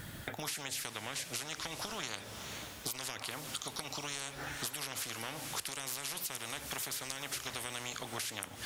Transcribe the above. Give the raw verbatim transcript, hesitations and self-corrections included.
Musi mieć świadomość, że nie konkuruje z Nowakiem, tylko konkuruje z dużą firmą, która zarzuca rynek profesjonalnie przygotowanymi ogłoszeniami.